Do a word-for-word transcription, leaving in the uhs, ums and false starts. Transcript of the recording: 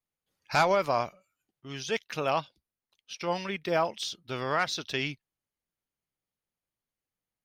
However, Ruzicka strongly doubts the veracity